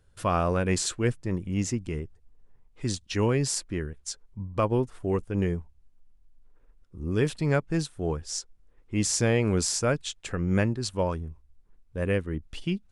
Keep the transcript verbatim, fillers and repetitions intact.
while at a swift and easy gait, his joyous spirits bubbled forth anew. Lifting up his voice, he sang with such tremendous volume that every peak